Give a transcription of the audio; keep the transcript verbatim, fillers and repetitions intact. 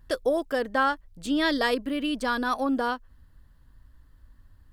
ओह् करदा जि'यां लाइब्रेरी जाना होंदा